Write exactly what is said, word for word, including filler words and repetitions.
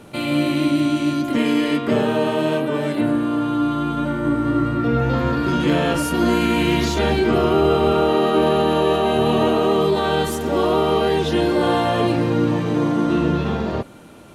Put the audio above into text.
И ты говорю, я слышать голос твой желаю.